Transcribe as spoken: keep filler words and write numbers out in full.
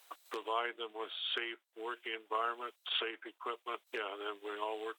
provide them with safe working environment, safe equipment, yeah, then we all work